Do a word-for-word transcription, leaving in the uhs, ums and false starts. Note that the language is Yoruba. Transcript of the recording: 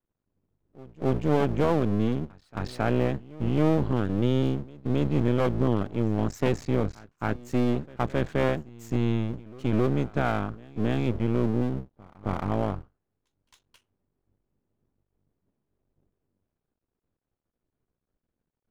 ojú ọjọ́ òní àṣálẹ́ yóò hàn ní méjìlélọ́gbọ̀n ìwọ̀n Celsius àti afẹ́fẹ́ ti kìlómítà mẹ́rìndínlógún per hour.